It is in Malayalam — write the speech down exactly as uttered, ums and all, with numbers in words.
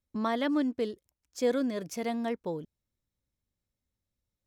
മലമുൻപിൽ ചെറുനിർഝരങ്ങൾ പോൽ